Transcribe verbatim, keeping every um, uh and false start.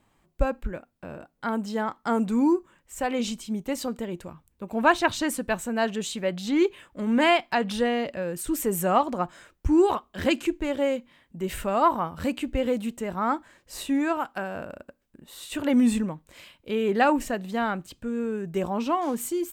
peuple euh, indien hindou sa légitimité sur le territoire. Donc on va chercher ce personnage de Shivaji, on met Ajay euh, sous ses ordres pour récupérer des forts, récupérer du terrain sur, euh, sur les musulmans. Et là où ça devient un petit peu dérangeant aussi,